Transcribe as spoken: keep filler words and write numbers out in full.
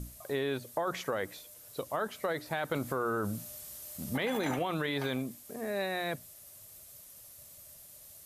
is arc strikes. So arc strikes happen for mainly one reason. Eh,